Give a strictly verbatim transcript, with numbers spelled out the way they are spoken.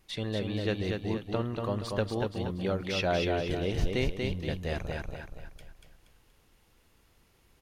Nació en la villa de Burton Constable en Yorkshire del Este, Inglaterra.